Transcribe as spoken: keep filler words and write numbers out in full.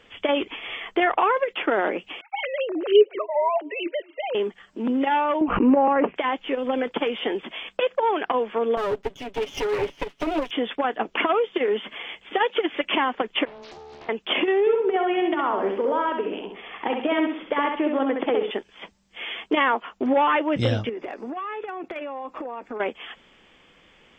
state, they're arbitrary. And they need to all be the same. No more statute of limitations. It won't overload the judiciary system, which is what opposers, such as the Catholic Church, and two million dollars lobbying against statute of limitations. Now, why would yeah. they do that? Why don't they all cooperate?